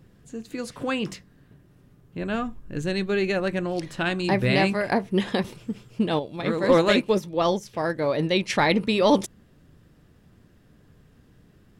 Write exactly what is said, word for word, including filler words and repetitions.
It's, it feels quaint. You know? Has anybody got like an old-timey I've bank? Never, I've never, no, my or, first or like, bank was Wells Fargo, and they try to be old